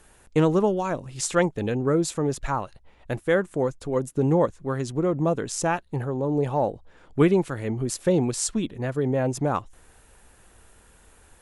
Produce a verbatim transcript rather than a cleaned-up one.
In a little while he strengthened and rose from his pallet, and fared forth towards the north, where his widowed mother sat in her lonely hall, waiting for him whose fame was sweet in every man's mouth.